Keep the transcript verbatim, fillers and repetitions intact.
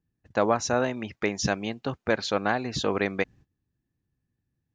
Está basada en mis pensamientos personales sobre envejecer.